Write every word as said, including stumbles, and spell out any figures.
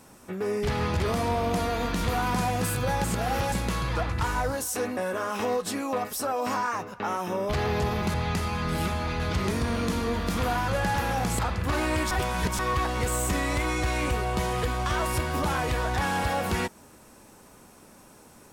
Make your priceless hand the iris, and I hold you up so high. I hold you promise. I bridge you see, and I'll supply your every